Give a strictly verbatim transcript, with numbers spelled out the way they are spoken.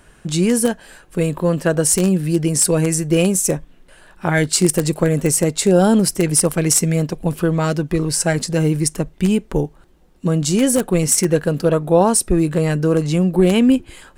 Disa foi encontrada sem vida em sua residência. A artista de quarenta e sete anos teve seu falecimento confirmado pelo site da revista People. Mandisa, conhecida cantora gospel e ganhadora de um Grammy,